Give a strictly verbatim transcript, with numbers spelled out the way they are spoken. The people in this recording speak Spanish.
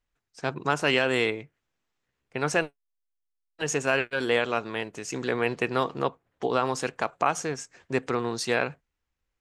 O sea, más allá de que no sea necesario leer las mentes, simplemente no, no podamos ser capaces de pronunciar